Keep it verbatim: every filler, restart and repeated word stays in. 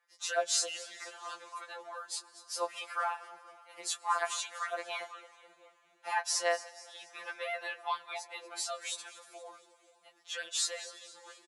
The judge said you could run more than words, so he cried, and his wife, she cried again. Pat said he'd been a man that had always been misunderstood before, and the judge said he believed